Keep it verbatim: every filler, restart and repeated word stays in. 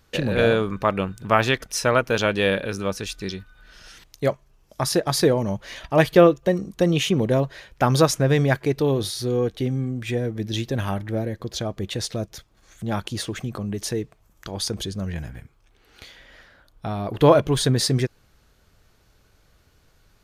E, pardon, váže k celé té řadě S dvacet čtyři. Jo, asi, asi jo, no. Ale chtěl ten, ten nižší model, tam zas nevím, jak je to s tím, že vydrží ten hardware jako třeba pět šest let v nějaký slušný kondici, toho jsem přiznám, že nevím. A u toho Apple si myslím, že